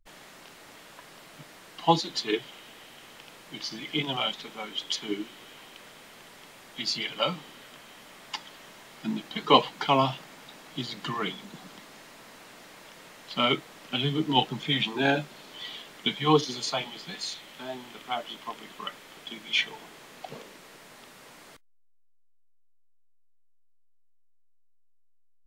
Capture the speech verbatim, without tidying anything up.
Positive, which is the innermost of those two, is yellow, and the pick-off colour is green. So a little bit more confusion there, but if yours is the same as this, then the parameters are probably correct, but do be sure.